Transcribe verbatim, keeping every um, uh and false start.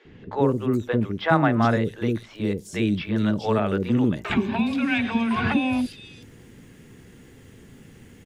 Recordul pentru cea mai mare lecție de igienă orală din lume.